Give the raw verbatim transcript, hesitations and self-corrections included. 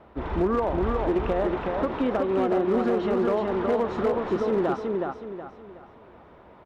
물로, 물로 이렇게, 이렇게 흡기 다중간의 눈선 시험도 해볼 수도 있습니다. 있습니다.